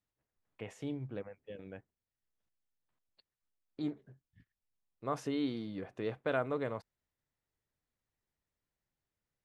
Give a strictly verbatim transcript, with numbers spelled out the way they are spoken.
Qué simple, ¿me entiendes? Y no, sí, yo estoy esperando que no